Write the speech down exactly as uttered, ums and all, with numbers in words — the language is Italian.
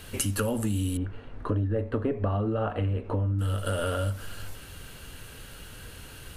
ti trovi con il letto che balla e con eh,